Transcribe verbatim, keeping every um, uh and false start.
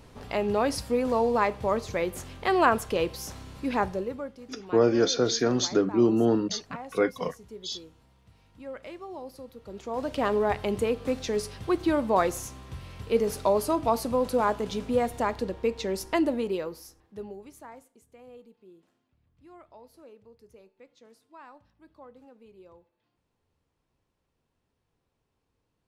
and noise-free low-light portraits and landscapes. You have the liberty to radio sessions, the Blue Moon's records. You're able also to control the camera and take pictures with your voice. It is also possible to add a G P S tag to the pictures and the videos. The movie size is ten eighty p. You are also able to take pictures while recording a video.